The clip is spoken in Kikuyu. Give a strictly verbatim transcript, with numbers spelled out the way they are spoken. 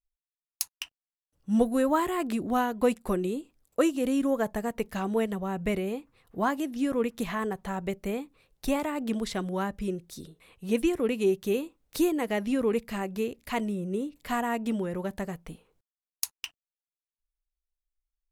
Mũgwĩ wa rangi wa ngoikoni ũigĩrĩirwo gatagatĩ ka mwena wa mbere wa gĩthiũrũrĩ kĩhana ta mbete kĩa rangi mũcamu wa pinki. Gĩthiũrũrĩ gĩkĩ kĩna gathiũrũrĩ kangĩ kanini ka rangi mwerũ gatagatĩ.